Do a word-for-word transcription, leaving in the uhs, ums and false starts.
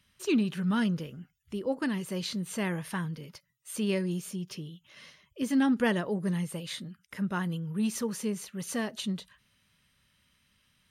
You need reminding, the organisation Sarah founded, C O E C T, is an umbrella organisation combining resources, research and